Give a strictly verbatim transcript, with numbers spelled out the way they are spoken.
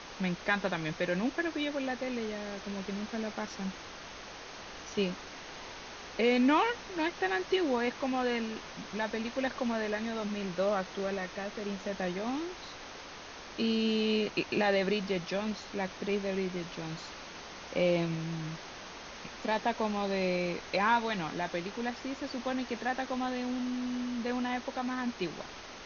Me encanta también, pero nunca lo pillo por la tele, ya como que nunca la pasan. Sí. Eh, no, no es tan antiguo, es como del, la película es como del año dos mil dos, actúa la Catherine Zeta-Jones y la de Bridget Jones, la actriz de Bridget Jones. Em, trata como de, ah, bueno, la película sí se supone que trata como de un, de una época más antigua.